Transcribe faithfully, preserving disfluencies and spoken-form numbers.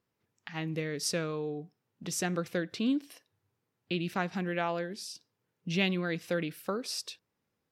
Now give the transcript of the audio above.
And there's so December thirteenth, eight thousand five hundred dollars. January thirty-first,